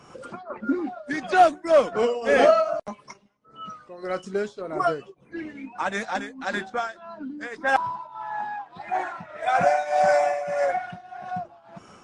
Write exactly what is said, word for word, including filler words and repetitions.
The joke, bro. Oh, hey. Congratulations, I beg. I did, I did, I did try. Hey,